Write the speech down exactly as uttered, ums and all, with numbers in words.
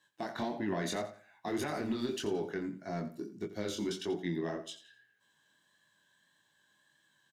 That can't be right. I, I was at another talk, and um, the, the person was talking about